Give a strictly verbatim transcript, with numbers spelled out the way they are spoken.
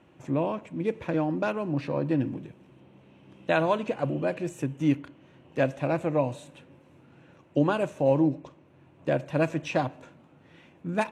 افلاک میگه پیامبر را مشاهده نموده، در حالی که ابوبکر صدیق در طرف راست، عمر فاروق در طرف چپ و